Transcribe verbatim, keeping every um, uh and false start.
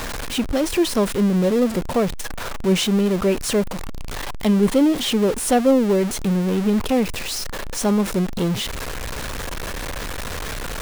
She placed herself in the middle of the court, where she made a great circle, and within it she wrote several words in Arabian characters, some of them ancient.